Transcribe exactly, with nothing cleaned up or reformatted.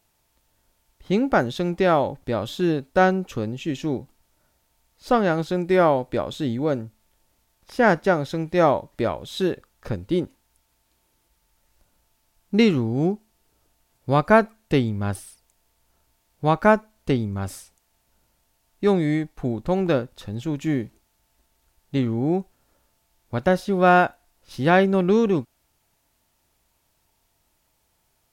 平板声调表示单纯叙述，上扬声调表示疑问，下降声调表示肯定。例如、わかっています、わかっています，用于普通的陈述句。例如、私は試合のルール